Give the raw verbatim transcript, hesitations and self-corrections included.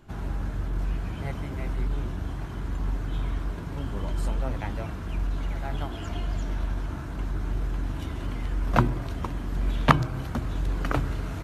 Nghe phim nghe phim vui. Không của bọn sống ra để đánh cho. Đánh cho.